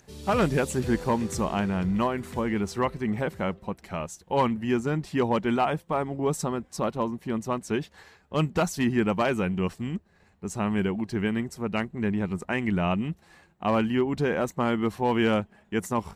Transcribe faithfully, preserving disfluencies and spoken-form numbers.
Hallo und herzlich willkommen zu einer neuen Folge des Rocketing Healthcare Podcast. Und wir sind hier heute live beim Ruhr Summit zwanzig vierundzwanzig. Und dass wir hier dabei sein durften, das haben wir der Ute Werning zu verdanken, denn die hat uns eingeladen. Aber liebe Ute, erstmal, bevor wir jetzt noch